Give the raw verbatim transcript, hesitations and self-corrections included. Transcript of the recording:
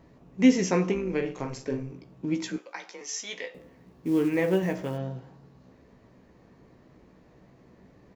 This is something very constant, which I can see that you will never have a